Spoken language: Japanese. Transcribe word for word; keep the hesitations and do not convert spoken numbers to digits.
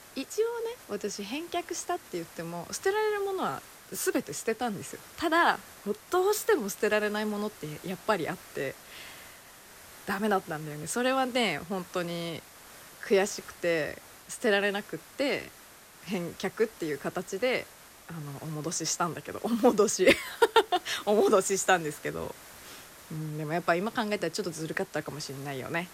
一応ね私返却したって言っても捨てられるものは全て捨てたんですよ。ただどうしても捨てられないものってやっぱりあってダメだったんだよね。それはね本当に悔しくて捨てられなくって返却っていう形であのお戻ししたんだけどお戻しお戻ししたんですけど、うん、でもやっぱ今考えたらちょっとずるかったかもしれないよね。